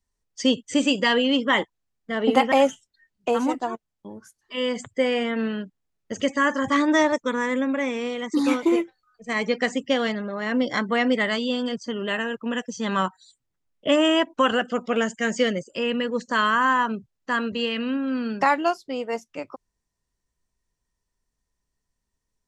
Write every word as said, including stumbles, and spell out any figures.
Sí, sí, sí, David Bisbal. David Da- Bisbal me Es, gusta ese mucho. también me gusta. Este, mm, es que estaba tratando de recordar el nombre de él, así como que, o sea, yo casi que, bueno, me voy a, mi- ah, voy a mirar ahí en el celular a ver cómo era que se llamaba. Eh, por, la- por, por las canciones. Eh, me gustaba mm, también, mm, Carlos Vives, que